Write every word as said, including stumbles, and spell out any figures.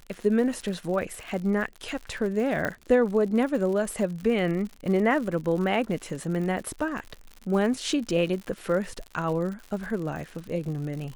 If the minister's voice had not kept her there, there would nevertheless have been an inevitable magnetism in that spot, whence she dated the first hour of her life of ignominy.